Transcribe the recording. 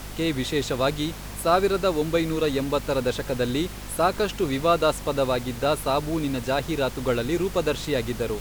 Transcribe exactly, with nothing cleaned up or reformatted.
K ವಿಶೇಷವಾಗಿ ಸಾವಿರದ ಒಂಬೈನೂರ ಎಂಬತ್ತರ ದಶಕದಲ್ಲಿ ಸಾಕಷ್ಟು ವಿವಾದಾಸ್ಪದವಾಗಿದ್ದ ಸಾಬೂನಿನ ಜಾಹೀರಾತುಗಳಲ್ಲಿ ರೂಪದರ್ಶಿಯಾಗಿದ್ದರು.